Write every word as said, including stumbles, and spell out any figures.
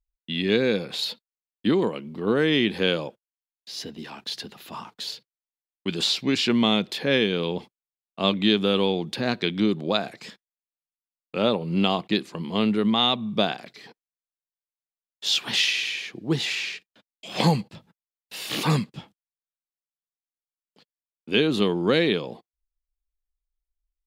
"Yes, you're a great help," said the ox to the fox. "With a swish of my tail, I'll give that old tack a good whack. That'll knock it from under my back." Swish, whish, whump, thump. "There's a rail,"